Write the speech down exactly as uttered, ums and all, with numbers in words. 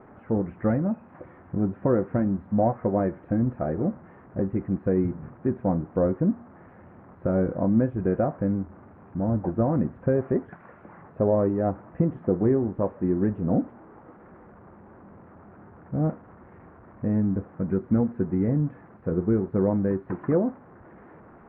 short streamer. It was for a friend's microwave turntable. As you can see, this one's broken. So I measured it up and my design is perfect. So I uh, pinched the wheels off the original. Right. And I just melted the end so the wheels are on there secure.